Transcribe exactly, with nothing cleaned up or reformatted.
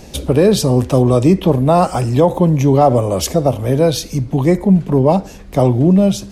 Després el teuladí tornà al lloc on jugaven les caderneres i pogué comprovar que algunes